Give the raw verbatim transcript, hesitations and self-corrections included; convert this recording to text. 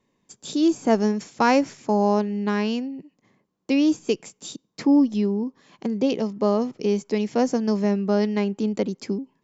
T seven five four nine three six two U and date of birth is twenty first of November nineteen thirty two